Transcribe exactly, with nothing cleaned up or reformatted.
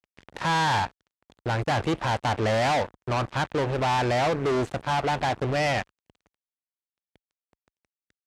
ถ้าหลังจากที่ผ่าตัดแล้วนอนพักโรงพยาบาลแล้วดูสภาพร่างกายคุณแม่